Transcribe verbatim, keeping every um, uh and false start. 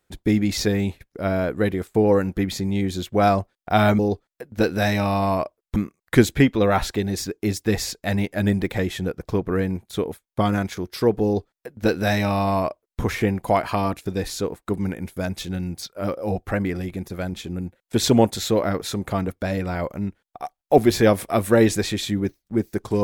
B B C, uh, Radio four and B B C News as well, um, that they are, because people are asking, is is this any an indication that the club are in sort of financial trouble, that they are pushing quite hard for this sort of government intervention and uh, or Premier League intervention, and for someone to sort out some kind of bailout. And obviously I've I've raised this issue with, with the club